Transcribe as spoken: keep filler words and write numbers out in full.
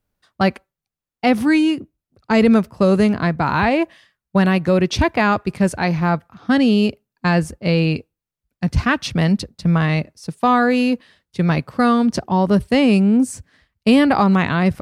Like every item of clothing I buy, when I go to checkout, because I have Honey as a attachment to my Safari, to my Chrome, to all the things, and on my iPhone,